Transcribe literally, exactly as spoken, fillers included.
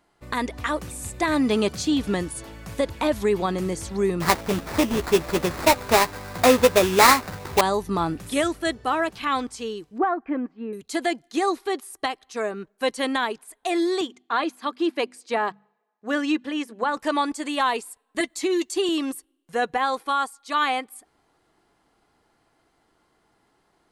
and outstanding achievements that everyone in this room had contributed to the sector over the last twelve months. Guildford Borough County welcomes you to the Guildford Spectrum for tonight's elite ice hockey fixture. Will you please welcome onto the ice the two teams, the Belfast Giants